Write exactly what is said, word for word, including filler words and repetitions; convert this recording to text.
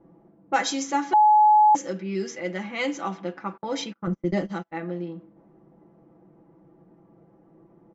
but she suffered abuse at the hands of the couple she considered her family.